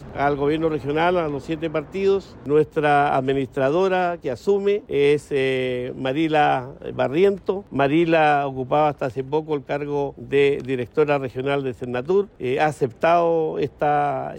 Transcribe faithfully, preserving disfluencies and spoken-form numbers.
al gobierno regional, a los siete partidos. Nuestra administradora que asume es eh, Marila Barriento. Marila ocupaba hasta hace poco el cargo de directora regional de Cernatur. Eh, ha aceptado esta